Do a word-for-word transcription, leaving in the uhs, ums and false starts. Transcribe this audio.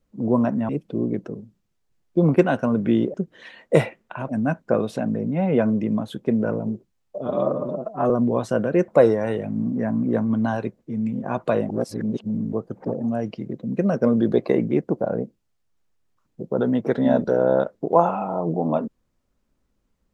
gue nggak nyampe itu gitu. Itu mungkin akan lebih eh enak kalau seandainya yang dimasukin dalam uh, alam bawah sadar itu apa ya yang yang yang menarik ini apa yang gue ketuain lagi gitu. Mungkin akan lebih baik kayak gitu kali. Daripada mikirnya ada wah gue nggak